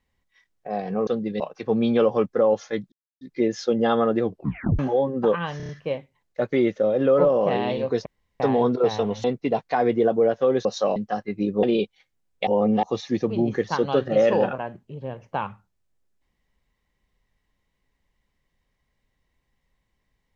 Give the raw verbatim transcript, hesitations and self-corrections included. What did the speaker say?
eh, non sono diventato tipo Mignolo col prof che sognavano di un mondo, anche, capito? E loro okay, in questo okay, mondo okay. sono senti da cave di laboratorio, sono diventati tipo lì, hanno costruito quindi bunker sottoterra. Sopra, in realtà.